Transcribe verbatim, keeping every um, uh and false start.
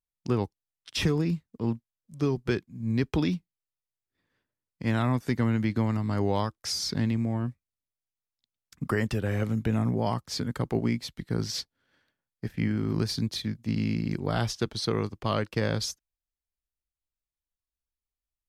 little chilly, a little bit nipply. And I don't think I'm going to be going on my walks anymore. Granted, I haven't been on walks in a couple weeks because if you listen to the last episode of the podcast,